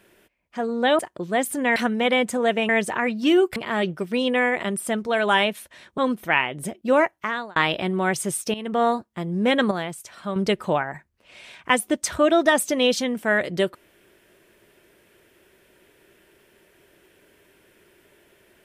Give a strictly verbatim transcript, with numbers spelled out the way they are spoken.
Hello, listener committed to living. Are you a greener and simpler life? Home Threads, your ally in more sustainable and minimalist home decor. As the total destination for decor,